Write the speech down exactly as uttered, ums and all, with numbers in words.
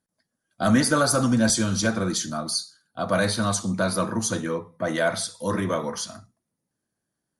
A més de les denominacions ja tradicionals, apareixen els comtats del Rosselló, Pallars o Ribagorça.